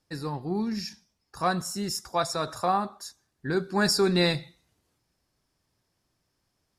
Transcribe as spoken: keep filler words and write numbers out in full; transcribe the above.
Maison Rouge, trente-six, trois cent trente Le Poinçonnet